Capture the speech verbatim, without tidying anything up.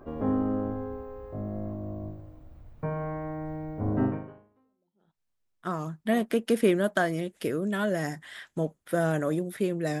Ờ, đó là cái cái phim đó tên như kiểu nó là một, ờ, nội dung phim là